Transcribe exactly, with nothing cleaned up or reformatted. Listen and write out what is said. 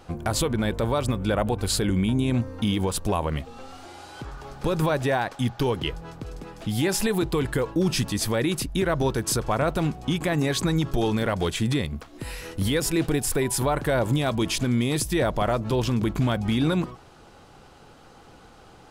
Особенно это важно для работы с алюминием и его сплавами. Подводя итоги. Если вы только учитесь варить и работать с аппаратом, и, конечно, не полный рабочий день. Если предстоит сварка в необычном месте, аппарат должен быть мобильным